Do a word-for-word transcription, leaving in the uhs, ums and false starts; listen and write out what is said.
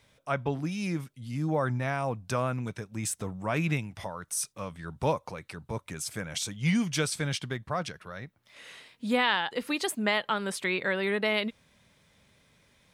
I believe you are now done with at least the writing parts of your book, like your book is finished. So you've just finished a big project, right? Yeah. If we just met on the street earlier today and